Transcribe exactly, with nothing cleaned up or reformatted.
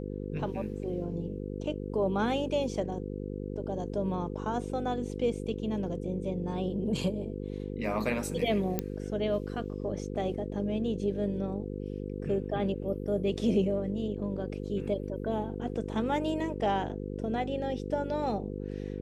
保つように、うん、結構満員電車だとかだとまあパーソナルスペース的なのが全然ないんで、いやわかりますね。でもそれを確保したいがために自分の空間に没頭できるように音楽聴いたりとか、あとたまになんか隣の人の